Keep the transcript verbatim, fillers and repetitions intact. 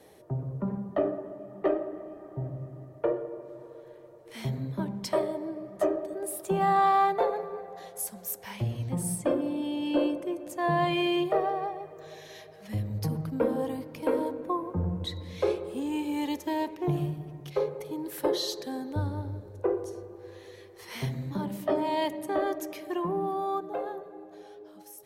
Hvem har tent den stjernen som speiles i ditt øye? Hvem tok mørket bort i hyrdeblikk din første natt? Hvem har flettet kronen?